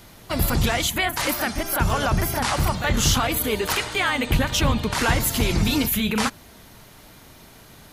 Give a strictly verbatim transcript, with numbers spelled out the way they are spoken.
Im Vergleich wär's, ist ein Pizzaroller, bist ein Opfer, weil du Scheiß redest. Gib dir eine Klatsche und du bleibst kleben wie eine Fliege.